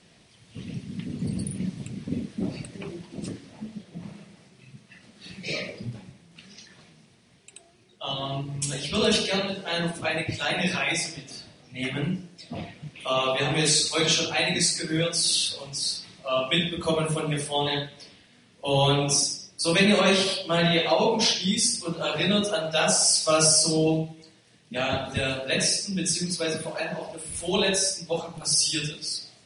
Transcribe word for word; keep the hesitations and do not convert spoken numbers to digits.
Ähm, ich würde euch gerne auf eine kleine Reise mitnehmen. Äh, wir haben jetzt heute schon einiges gehört und äh, mitbekommen von hier vorne. Und so, wenn ihr euch mal die Augen schließt und erinnert an das, was so ja, der letzten, beziehungsweise vor allem auch der vorletzten Woche passiert ist.